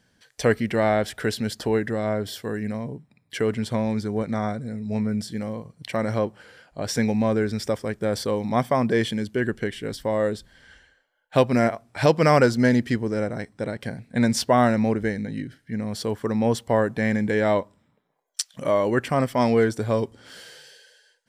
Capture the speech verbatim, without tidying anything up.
turkey drives, Christmas toy drives for, you know, children's homes and whatnot, and women's, you know, trying to help uh, single mothers and stuff like that. So my foundation is bigger picture as far as helping out, helping out as many people that I that I can, and inspiring and motivating the youth. You know, so for the most part, day in and day out, uh, we're trying to find ways to help